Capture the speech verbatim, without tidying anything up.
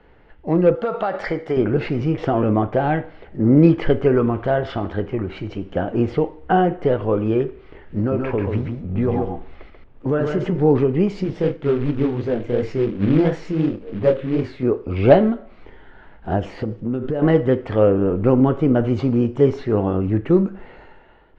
On ne peut pas traiter le physique sans le mental, ni traiter le mental sans traiter le physique. Hein. Ils sont interreliés notre, notre vie durant. Voilà, voilà c'est tout pour aujourd'hui. Si cette vidéo vous a intéressé, merci d'appuyer sur j'aime. Ça me permet d'être, d'augmenter ma visibilité sur YouTube.